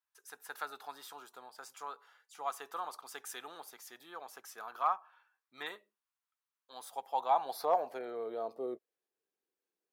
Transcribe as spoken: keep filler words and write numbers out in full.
cette, cette phase de transition, justement. Ça, c'est toujours, c'est toujours assez étonnant parce qu'on sait que c'est long, on sait que c'est dur, on sait que c'est ingrat, mais on se reprogramme, on sort, on fait euh, un peu